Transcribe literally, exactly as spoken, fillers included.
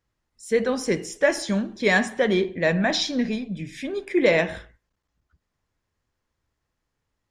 C'est dans cette station qu'est installée la machinerie du funiculaire.